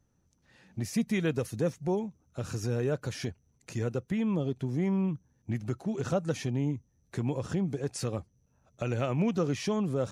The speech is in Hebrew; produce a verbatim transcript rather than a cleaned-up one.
ניסיתי לדפדף בו, אך זה היה קשה, כי הדפים הרטובים נדבקו אחד לשני כמו אחים בעת צרה. על העמוד הראשון